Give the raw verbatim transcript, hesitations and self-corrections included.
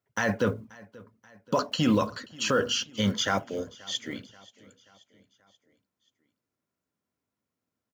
at the Buccleuch Church in Chapel Street.